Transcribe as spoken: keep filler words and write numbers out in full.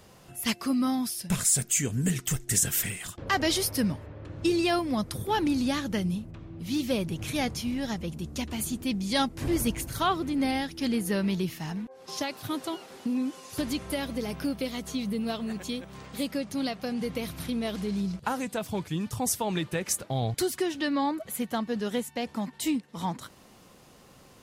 Ça commence. Par Saturne, mêle-toi de tes affaires. Ah bah justement, il y a au moins trois milliards d'années, vivaient des créatures avec des capacités bien plus extraordinaires que les hommes et les femmes. Chaque printemps, nous, producteurs de la coopérative de Noirmoutier, récoltons la pomme de terre primeur de l'île. Aretha Franklin transforme les textes en... Tout ce que je demande, c'est un peu de respect quand tu rentres.